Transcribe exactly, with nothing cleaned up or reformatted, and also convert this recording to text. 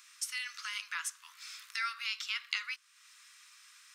interested in playing basketball. There will be a camp every